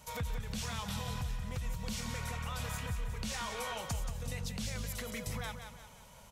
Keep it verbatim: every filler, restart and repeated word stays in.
Flipping the brown moon. Minutes when you make an honest living without wrong. Something that your parents can be proud.